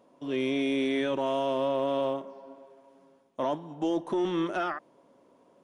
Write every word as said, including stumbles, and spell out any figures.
صغيرا ربكم أعلم